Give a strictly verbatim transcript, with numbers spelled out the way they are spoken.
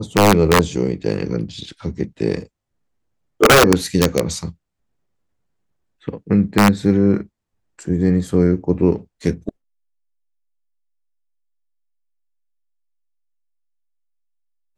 そういうのラジオみたいな感じでかけて、ドライブ好きだからさ、そう、運転するついでにそういうこと結構、